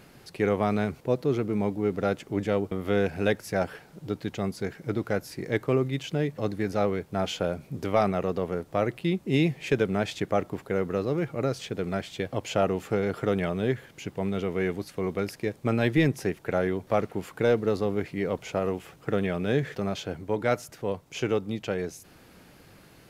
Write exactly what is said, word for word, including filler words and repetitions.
skierowane po to, żeby mogły brać udział w lekcjach dotyczących edukacji ekologicznej. Odwiedzały nasze dwa narodowe parki i siedemnaście parków krajobrazowych oraz siedemnaście obszarów chronionych. Przypomnę, że województwo lubelskie ma najwięcej w kraju parków krajobrazowych i obszarów chronionych. To nasze bogactwo przyrodnicze jest